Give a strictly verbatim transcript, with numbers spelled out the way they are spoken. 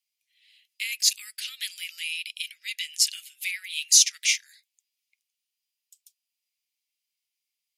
Eggs are commonly laid in ribbons of varying structure.